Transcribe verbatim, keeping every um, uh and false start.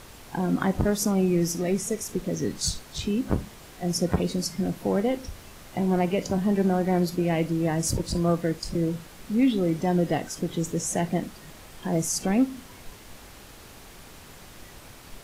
Um, I personally use Lasix because it's cheap, and so patients can afford it. And when I get to one hundred milligrams B I D, I switch them over to usually Demodex, which is the second highest strength.